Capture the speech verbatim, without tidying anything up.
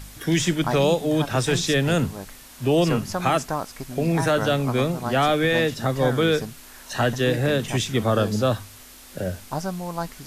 두 시부터 오후 다섯 시에는 논, 밭, 공사장 등 야외 작업을 자제해 주시기 바랍니다. 네.